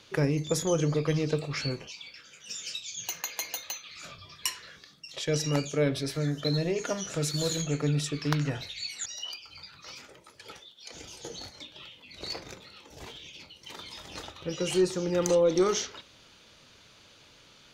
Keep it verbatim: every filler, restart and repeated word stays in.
И посмотрим, как они это кушают. Сейчас мы отправимся с вами к канарейкам, посмотрим, как они все это едят. Только здесь у меня молодежь.